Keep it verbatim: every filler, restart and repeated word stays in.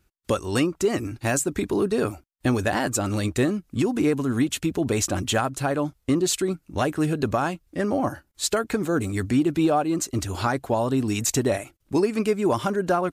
But LinkedIn has the people who do. And with ads on LinkedIn, you'll be able to reach people based on job title, industry, likelihood to buy, and more. Start converting your B two B audience into high-quality leads today. We'll even give you a one hundred dollars